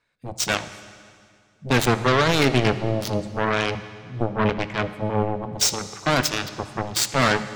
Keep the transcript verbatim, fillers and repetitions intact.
itself. There's a variety of reasons why you want to become familiar with the same process before you start.